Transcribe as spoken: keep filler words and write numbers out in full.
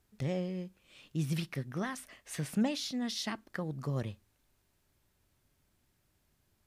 Де, извика глас със смешна шапка отгоре.